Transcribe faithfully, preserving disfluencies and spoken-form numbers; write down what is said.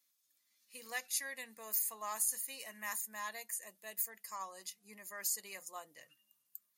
He lectured in both philosophy and mathematics at Bedford College, University of London.